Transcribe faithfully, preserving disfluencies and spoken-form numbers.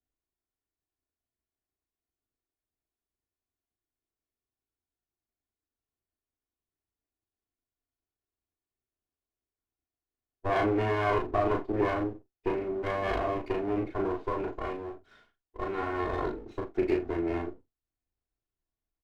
يعني على طول يعني كان آه، كان يوم حلو خالص، أيوة. وأنا انبسطت جدا يعني.